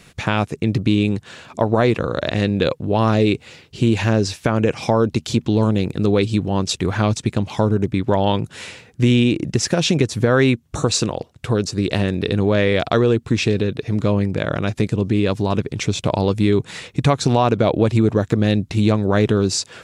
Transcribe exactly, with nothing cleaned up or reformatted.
path into being a writer and why he has found it hard to keep learning in the way he wants to, how it's become harder to be wrong. The discussion gets very personal towards the end in a way. I really appreciated him going there, and I think it'll be of a lot of interest to all of you. He talks a lot about what he would recommend to young writers